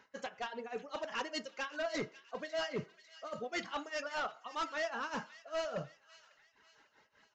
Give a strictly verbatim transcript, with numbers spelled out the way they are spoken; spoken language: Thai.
จะจัดการยังไงคุณเอาปัญหานี้ไปจัดการเลยเอาไปเลยเออผมไม่ทำเองแล้วเอามันไปอะฮะเออ